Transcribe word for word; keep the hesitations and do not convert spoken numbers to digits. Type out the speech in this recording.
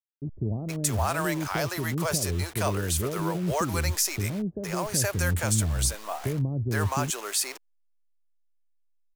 To honoring highly requested new colors for their award-winning seating, they always have their customers in mind. Their modular seating